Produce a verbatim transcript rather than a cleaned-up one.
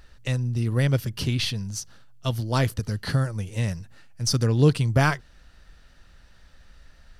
and the ramifications of life that they're currently in. And so they're looking back